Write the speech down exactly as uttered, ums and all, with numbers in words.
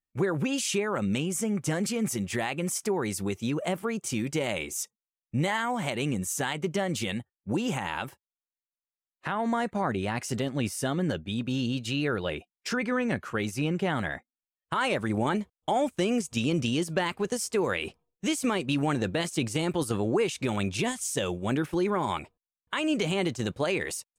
where we share amazing Dungeons and Dragons stories with you every two days. Now heading inside the dungeon, we have How My Party Accidentally Summoned the B B E G Early, Triggering a Crazy Encounter. Hi everyone, All Things D and D is back with a story. This might be one of the best examples of a wish going just so wonderfully wrong. I need to hand it to the players.